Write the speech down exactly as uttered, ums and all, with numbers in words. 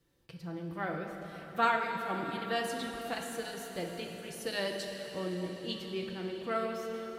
Italian growth, varying from university professors that did research on Italy economic growth